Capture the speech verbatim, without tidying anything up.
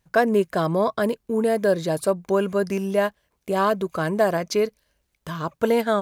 म्हाका निकामो आनी उण्या दर्ज्याचो बल्ब दिल्ल्या त्या दुकानदाराचेर तापलें हांव.